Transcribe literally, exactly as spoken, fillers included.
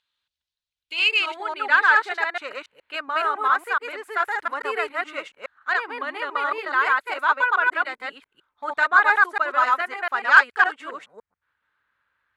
તે જોવું નિરાશાજનક છે કે મારા માસિક બિલ સતત વધી રહ્યા છે અને મને મારી લાયક સેવા પણ મળતી નથી. હું તમારા સુપરવાઇઝરને ફરિયાદ કરું છું.